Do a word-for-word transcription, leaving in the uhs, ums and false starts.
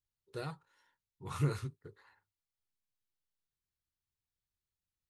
بتاع